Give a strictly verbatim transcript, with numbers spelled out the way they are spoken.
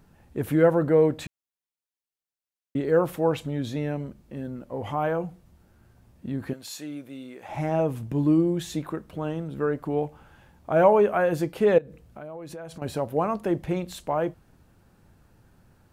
If you ever go to the Air Force Museum in Ohio, you can see the Have Blue secret plane. It's very cool. I always, I, as a kid, I always asked myself, why don't they paint spy